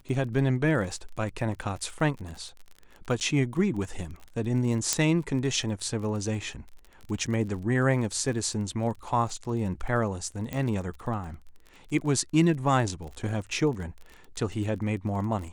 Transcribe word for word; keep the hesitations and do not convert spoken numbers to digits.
He had been embarrassed by Kennicott's frankness, but she agreed with him that in the insane condition of civilization, which made the rearing of citizens more costly and perilous than any other crime, it was inadvisable to have children till he had made more money.